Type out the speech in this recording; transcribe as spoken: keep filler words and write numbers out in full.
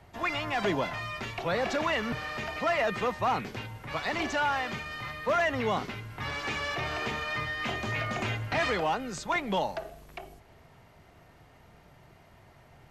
Swinging everywhere. Play it to win. Play it for fun. For any time, for anyone. Everyone's swing ball.